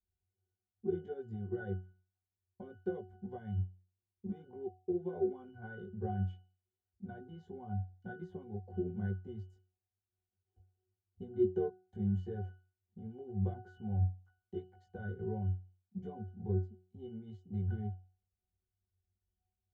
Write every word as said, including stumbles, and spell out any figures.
wey just dey ripe on top vine wey grow over one high branch. Na dis one na dis one go cool my taste. Him dey talk to himself, he move back small, take style run, jump but he miss the grain.